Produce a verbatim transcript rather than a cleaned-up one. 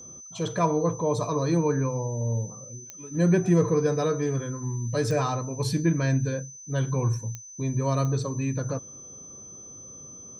cercavo qualcosa. Allora, io voglio, il mio obiettivo è quello di andare a vivere in un paese arabo, possibilmente nel Golfo, quindi o Arabia Saudita, Qatar.